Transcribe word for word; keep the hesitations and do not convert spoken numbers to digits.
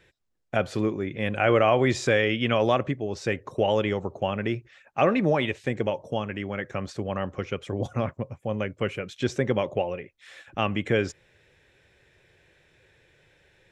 Absolutely. And I would always say, you know, a lot of people will say quality over quantity. I don't even want you to think about quantity when it comes to one arm push-ups or one arm, one leg push-ups. Just think about quality, um, because